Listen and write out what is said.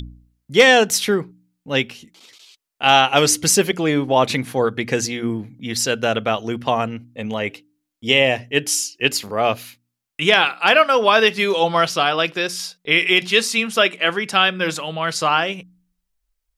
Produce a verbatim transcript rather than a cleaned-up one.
Yeah, that's true. Like, uh, I was specifically watching for it because you you said that about Lupin, and like, yeah, it's it's rough. Yeah, I don't know why they do Omar Sy like this. It, it just seems like every time there's Omar Sy,